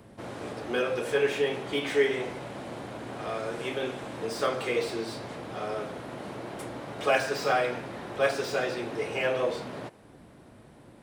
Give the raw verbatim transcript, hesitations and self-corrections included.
The finishing, heat treating, uh, even in some cases uh, plasticizing, plasticizing the handles.